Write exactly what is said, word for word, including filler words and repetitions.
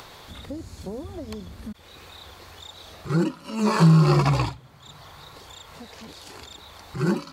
Good boy. Okay.